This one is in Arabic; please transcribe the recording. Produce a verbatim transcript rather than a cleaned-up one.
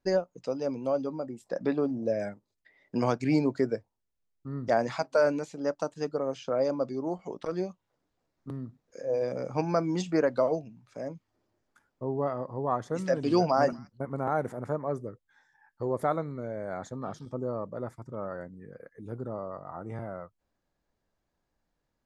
ايطاليا ايطاليا من النوع اللي هم بيستقبلوا ال- المهاجرين وكده. امم. يعني حتى الناس اللي هي بتاعت الهجرة الشرعية لما بيروحوا ايطاليا، امم. آه، هم مش بيرجعوهم، فاهم؟ هو هو عشان ال... بيستقبلوهم ما عادي. انا ما أنا عارف، انا فاهم قصدك. هو فعلا آه، عشان عشان ايطاليا بقى لها فتره يعني الهجره عليها